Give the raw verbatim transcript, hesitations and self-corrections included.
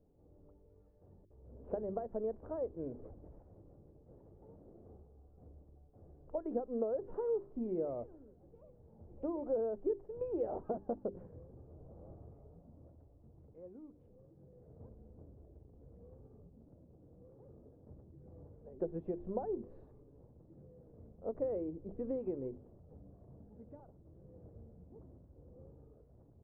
Ich kann den Beifang jetzt reiten. Und ich habe ein neues Haustier. Du gehörst jetzt mir. Hey, Luke. Das ist jetzt meins. Okay, ich bewege mich.